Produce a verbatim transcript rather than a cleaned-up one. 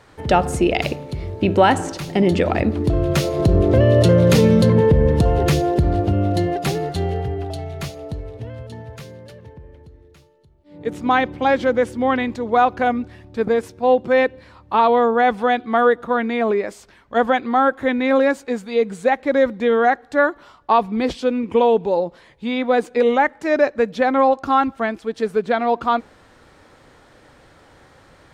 dot c a. Be blessed and enjoy. It's my pleasure this morning to welcome to this pulpit our Reverend Murray Cornelius. Reverend Murray Cornelius is the Executive Director of Mission Global. He was elected at the General Conference, which is the General Conference